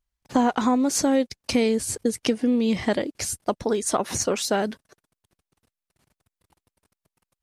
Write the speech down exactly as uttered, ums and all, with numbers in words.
That homicide case is giving me headaches, the police officer said.